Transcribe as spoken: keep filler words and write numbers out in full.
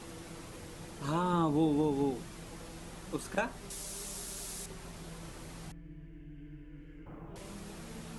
हाँ वो वो वो उसका